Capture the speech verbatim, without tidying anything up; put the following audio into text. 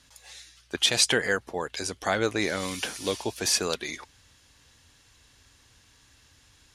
The Chester Airport is a privately owned local facility.